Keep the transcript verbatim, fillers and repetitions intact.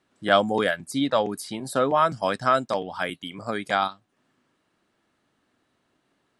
有無人知道淺水灣海灘道係點去㗎